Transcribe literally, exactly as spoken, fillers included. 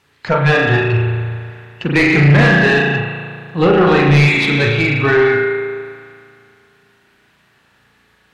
Commended. To be commended literally means in the Hebrew